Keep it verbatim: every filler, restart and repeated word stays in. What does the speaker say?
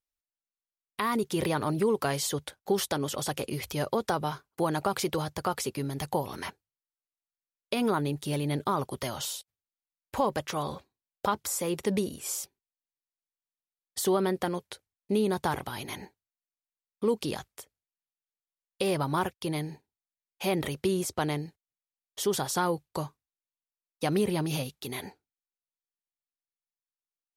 Äänikirjan on julkaissut kustannusosakeyhtiö Otava vuonna kaksituhattakaksikymmentäkolme. Englanninkielinen alkuteos. Paw Patrol, Pup Save the Bees. Suomentanut Niina Tarvainen. Lukijat. Eeva Markkinen, Henri Piispanen, Susa Saukko ja Mirjami Heikkinen.